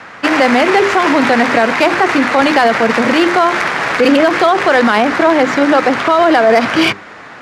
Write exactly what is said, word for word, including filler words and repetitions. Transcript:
De Mendelssohn junto a nuestra Orquesta Sinfónica de Puerto Rico, dirigidos todos por el maestro Jesús López Cobos. La verdad es que